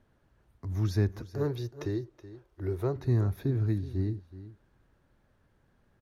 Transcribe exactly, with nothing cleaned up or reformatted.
Vous êtes invité le vingt et un février